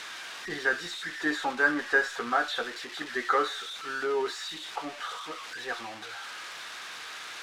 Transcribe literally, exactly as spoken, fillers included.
Il a disputé son dernier test match avec l'équipe d'Écosse le aussi contre l'Irlande.